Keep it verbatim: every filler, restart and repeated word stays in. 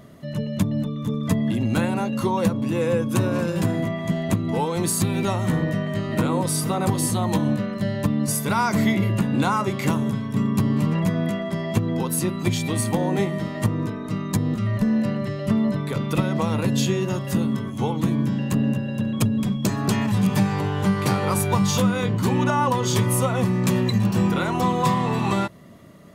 Imena koja bljede, bojim se da ne ostanemo samo strah i navika. Podsjetnik što zvoni kad treba reći da te volim. Kad rasplače gudalo žice, tremolo